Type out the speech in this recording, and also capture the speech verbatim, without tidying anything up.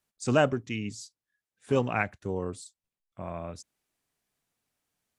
celebrities, film actors, uh,